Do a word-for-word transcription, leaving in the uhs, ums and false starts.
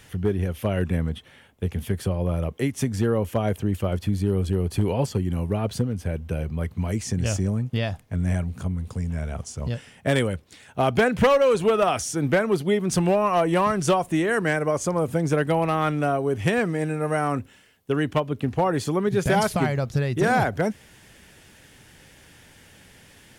forbid you have fire damage, they can fix all that up. eight six zero, five three five, two zero zero two. Also, you know, Rob Simmons had uh, like mice in his yeah. ceiling. Yeah. And they had him come and clean that out. So yep. anyway, uh, Ben Proto is with us. And Ben was weaving some more uh, yarns off the air, man, about some of the things that are going on uh, with him in and around the Republican Party. So let me just Ben's ask you. Ben's fired up today, too. Yeah, Ben.